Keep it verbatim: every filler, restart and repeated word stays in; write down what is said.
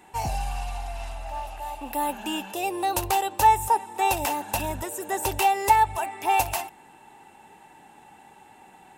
गाड़ी के नंबर पे सत्ते रखे दस दस गेला पट्टे।